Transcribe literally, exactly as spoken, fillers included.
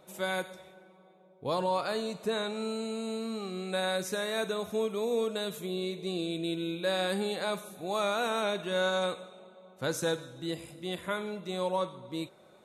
ورأيت الناس يدخلون في دين الله أفواجا فسبح بحمد ربك